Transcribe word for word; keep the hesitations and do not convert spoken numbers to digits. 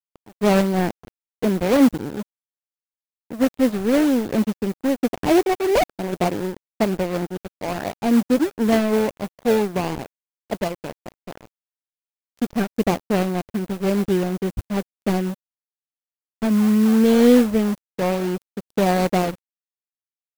growing up in Burundi, which was really interesting too, because I had never met anybody from Burundi before and didn't know a whole lot about their culture. She talked about growing up in Burundi and just had some amazing stories to share about